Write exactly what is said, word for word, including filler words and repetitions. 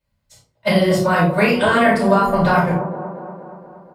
And it is my great honor to welcome Doctor